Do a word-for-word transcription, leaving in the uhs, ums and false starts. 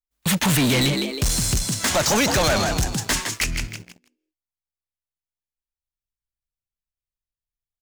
Vous pouvez y aller. Pas trop vite quand même.